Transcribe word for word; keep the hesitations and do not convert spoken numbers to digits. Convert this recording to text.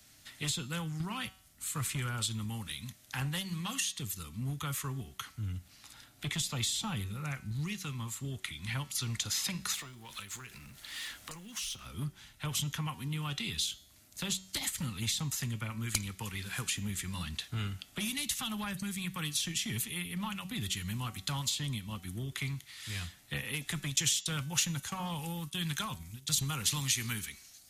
is that they'll write for a few hours in the morning, and then most of them will go for a walk. Mm. Because they say that that rhythm of walking helps them to think through what they've written, but also helps them come up with new ideas. There's definitely something about moving your body that helps you move your mind. Mm. But you need to find a way of moving your body that suits you. If it, it might not be the gym. It might be dancing. It might be walking. Yeah. It, it could be just uh, washing the car or doing the garden. It doesn't matter as long as you're moving.